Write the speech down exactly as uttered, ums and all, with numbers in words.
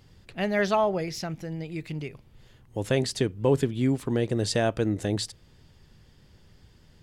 And there's always something that you can do. Well, thanks to both of you for making this happen. Thanks to